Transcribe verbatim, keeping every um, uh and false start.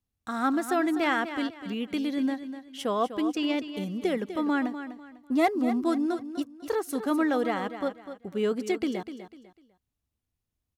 ആമസോണിന്റെ ആപ്പിൽ വീട്ടിലിരുന്ന് ഷോപ്പിംഗ് ചെയ്യാൻ എന്ത് എളുപ്പമാണ്. ഞാൻ മുമ്പൊന്നും ഇത്ര സുഖമുള്ള ഒരു ആപ്പ് ഉപയോഗിച്ചിട്ടില്ല.